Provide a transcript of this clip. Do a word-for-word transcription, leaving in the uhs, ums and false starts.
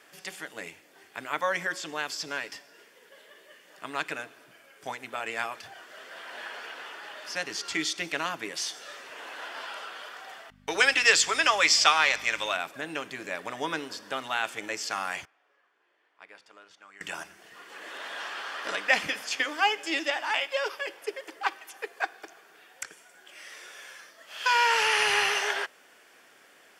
differently. I mean, I've already heard some laughs tonight. I'm not going to point anybody out. That is too stinking obvious. But women do this. Women always sigh at the end of a laugh. Men don't do that. When a woman's done laughing, they sigh. I guess to let us know you're done. They're like, that is true. I do that. I do. I do that. I do that.